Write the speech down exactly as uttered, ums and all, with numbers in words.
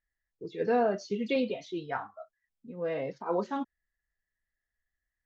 我觉得其实这一点是一样的，因为法国商